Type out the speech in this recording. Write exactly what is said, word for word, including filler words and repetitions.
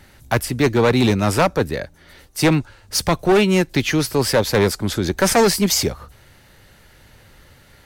о тебе говорили на Западе, тем спокойнее ты чувствовал себя в Советском Союзе. Касалось не всех.